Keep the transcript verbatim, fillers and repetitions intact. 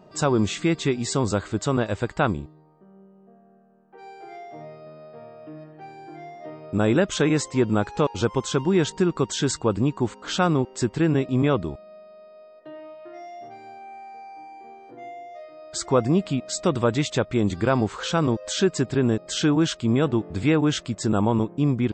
całym świecie i są zachwycone efektami. Najlepsze jest jednak to, że potrzebujesz tylko trzy składników: chrzanu, cytryny i miodu. Składniki: sto dwadzieścia pięć gramów chrzanu, trzy cytryny, trzy łyżki miodu, dwie łyżki cynamonu, imbir,